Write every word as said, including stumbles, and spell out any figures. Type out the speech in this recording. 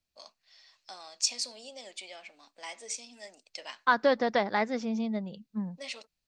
呃呃，千颂伊那个剧叫什么？来自星星的你，对吧？啊，对对对，来自星星的你，嗯，那时候